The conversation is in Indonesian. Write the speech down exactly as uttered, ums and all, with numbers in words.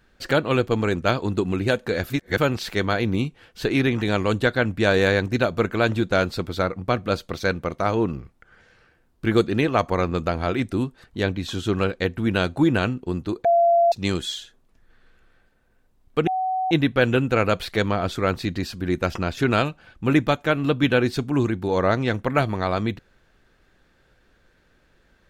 oleh pemerintah untuk melihat keefektifan skema ini seiring dengan lonjakan biaya yang tidak berkelanjutan sebesar empat belas persen per tahun. Berikut ini laporan tentang hal itu yang disusun oleh Edwina Guinan untuk News. Penilaian independen terhadap skema asuransi disabilitas nasional melibatkan lebih dari sepuluh ribu orang yang pernah mengalami